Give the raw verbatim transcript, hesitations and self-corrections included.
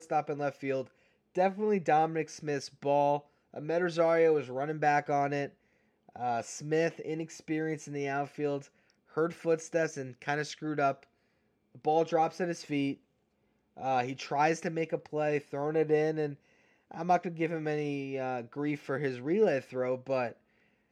shortstop in left field. Definitely Dominic Smith's ball. Amed Rosario was running back on it. Uh, Smith, inexperienced in the outfield, heard footsteps and kind of screwed up. The ball drops at his feet. Uh, he tries to make a play, throwing it in, and I'm not going to give him any uh, grief for his relay throw, but